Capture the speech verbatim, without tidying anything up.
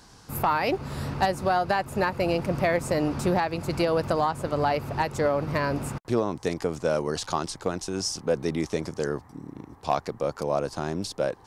fine as well. That's nothing in comparison to having to deal with the loss of a life at your own hands. People don't think of the worst consequences, but they do think of their pocketbook a lot of times. But